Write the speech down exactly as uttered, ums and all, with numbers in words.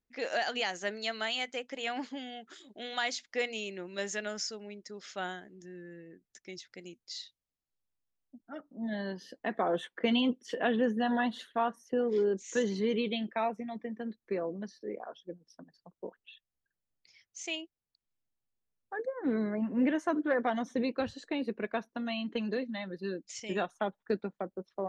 Que, aliás, a minha mãe até queria um, um mais pequenino, mas eu não sou muito fã de, de cães pequenitos. Ah, mas, epá, os pequenitos às vezes é mais fácil eh, para gerir em casa e não tem tanto pelo, mas eh, ah, os grandes também são fofos. Sim, Hum, engraçado, epá, não sabia que gostas de cães, eu por acaso também tenho dois, né? Mas eu, tu sim. já sabes que eu estou farta de falar